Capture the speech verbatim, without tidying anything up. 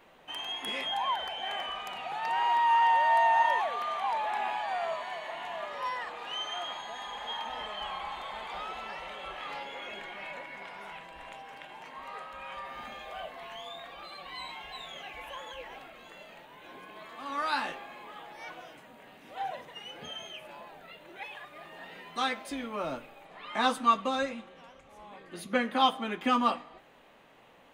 I'd like to uh, ask my buddy, Mister Ben Kaufman, to come up.